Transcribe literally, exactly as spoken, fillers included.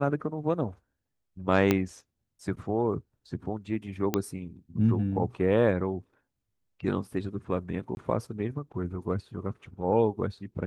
nada que eu não vou, não. Mas se for, se for um dia de jogo assim, um jogo Uhum. qualquer, ou que não seja do Flamengo, eu faço a mesma coisa. Eu gosto de jogar futebol, eu gosto de